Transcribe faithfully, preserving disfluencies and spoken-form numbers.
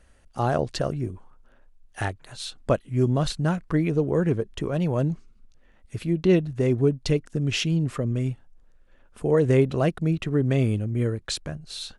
I'll tell you, Agnes, but you must not breathe a word of it to anyone. If you did, they would take the machine from me, for they'd like me to remain a mere expense.